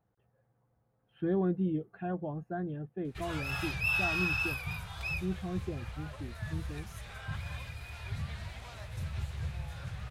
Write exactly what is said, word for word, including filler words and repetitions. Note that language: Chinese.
隋文帝开皇三年废高阳郡，下密县、都昌县直属青州。